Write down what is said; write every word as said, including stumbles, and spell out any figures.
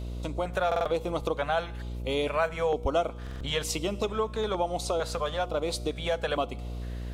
se encuentra a través de nuestro canal eh, Radio Polar, y el siguiente bloque lo vamos a desarrollar a través de vía telemática.